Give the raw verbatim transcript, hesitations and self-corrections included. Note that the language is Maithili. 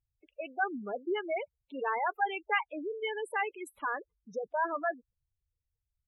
एकदम मध्य में किराया पर एक एहन व्यावसायिक स्थान जतऽ हमर